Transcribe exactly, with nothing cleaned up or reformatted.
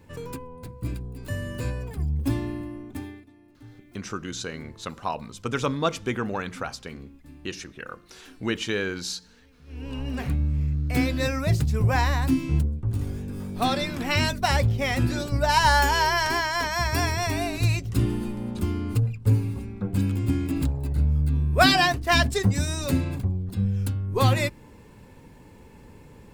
Introducing some problems. But there's a much bigger, more interesting issue here, which is in a restaurant, holding hands by candlelight. What I'm touching you, what it